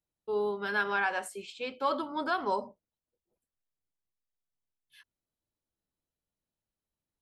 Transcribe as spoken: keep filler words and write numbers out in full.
o meu namorado assistir, e todo mundo amou.